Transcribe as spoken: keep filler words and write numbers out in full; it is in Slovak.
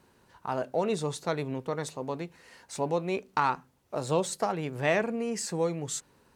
Ale oni zostali vnútorne slobody, slobodní a zostali verní svojmu